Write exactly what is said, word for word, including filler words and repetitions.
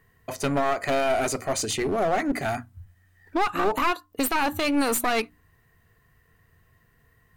to mark her as a prostitute. Well, Anchor. What? How, how is that a thing that's like